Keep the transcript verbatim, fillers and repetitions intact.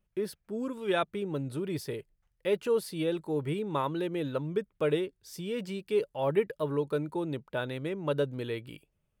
इस पूर्वव्यापी मंजूरी से एचओसीएल को भी मामले में लंबित पड़े सीएजी के ऑडिट अवलोकन को निपटाने में मदद मिलेगी।